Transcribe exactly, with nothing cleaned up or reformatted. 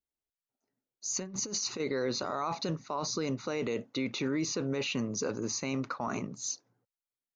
Census figures are often falsely inflated due to resubmissions of the same coins.